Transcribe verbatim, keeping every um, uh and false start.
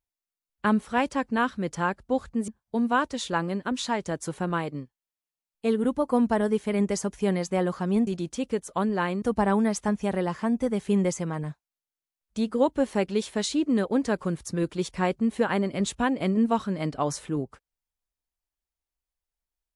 Am Freitagnachmittag buchten sie, um Warteschlangen am Schalter zu vermeiden. El grupo comparó diferentes opciones de alojamiento y tickets online para una estancia relajante de fin de semana. Die Gruppe verglich verschiedene Unterkunftsmöglichkeiten für einen entspannenden Wochenendausflug.